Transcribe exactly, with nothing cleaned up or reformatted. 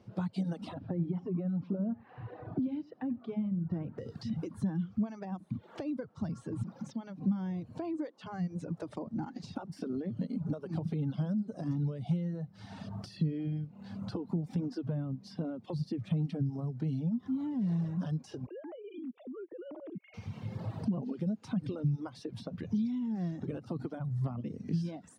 Back in the cafe yet again, Fleur? Yet again, David. It's uh, one of our favourite places. It's one of my favourite times of the fortnight. Absolutely. Another coffee in hand, and we're here to talk all things about uh, positive change and well-being. Yeah. And today, well, we're going to tackle a massive subject. Yeah. We're going to talk about values. Yes.